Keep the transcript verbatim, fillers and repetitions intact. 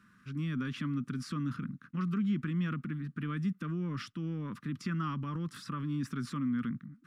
важнее, да, чем на традиционных рынках. Может, другие примеры приводить того, что в крипте наоборот в сравнении с традиционными рынками.